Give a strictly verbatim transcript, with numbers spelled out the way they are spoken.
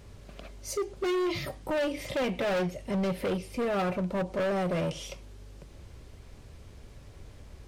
Sut mae eich gweithredoedd yn effeithio ar bobl eraill?